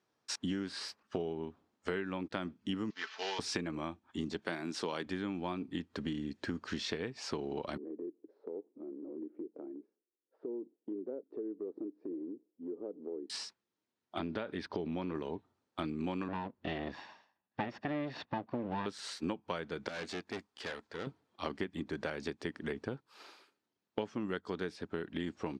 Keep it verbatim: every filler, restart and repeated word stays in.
used for very long time, even before cinema in Japan. So I didn't want it to be too cliche. So I made it soft and only a few times. So in that cherry blossom scene, you heard voice. And that is called monologue. And monologue is basically spoken words not by the diegetic character. I'll get into diegetic later. Often recorded separately from